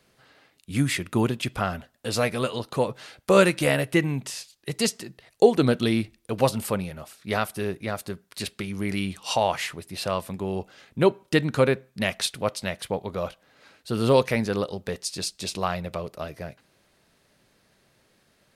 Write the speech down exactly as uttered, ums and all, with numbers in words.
You should go to Japan. It's like a little... Co- but again, it didn't... It just... Ultimately, it wasn't funny enough. You have to you have to just be really harsh with yourself and go, nope, didn't cut it. Next. What's next? What we got? So there's all kinds of little bits just, just lying about like that.